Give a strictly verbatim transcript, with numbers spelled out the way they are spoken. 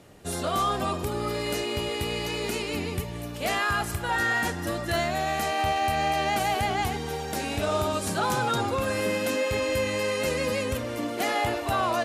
Sono qui che aspetto te, io sono qui che voglio